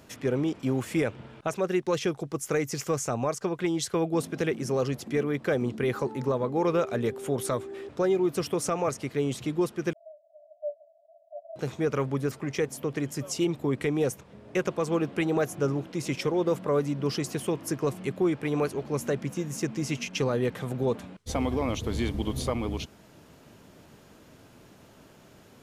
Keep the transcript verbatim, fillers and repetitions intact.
в Перми и Уфе. Осмотреть площадку под строительство Самарского клинического госпиталя и заложить первый камень приехал и глава города Олег Фурсов. Планируется, что Самарский клинический госпиталь метров будет включать сто тридцать семь койко-мест. Это позволит принимать до двух тысяч родов, проводить до шестисот циклов ЭКО и принимать около ста пятидесяти тысяч человек в год. Самое главное, что здесь будут самые лучшие